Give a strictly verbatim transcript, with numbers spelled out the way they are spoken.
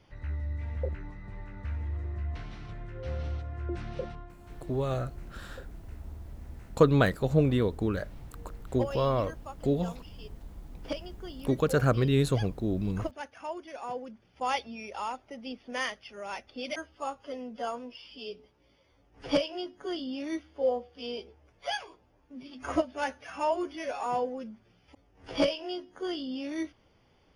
กูว่าคนใหม่ก็คงดีกว่ากูแหละกูก็กูก็กูก็จะทำให้ดีที่สุดของกูมึงfight you after this match, right, kid? You're fucking dumb shit. Technically, you forfeit because I told you I would. Technically, you.